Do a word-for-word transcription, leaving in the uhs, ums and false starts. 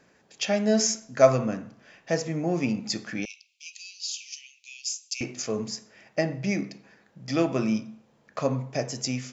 China's government has been moving to create bigger, stronger state firms and build globally competitive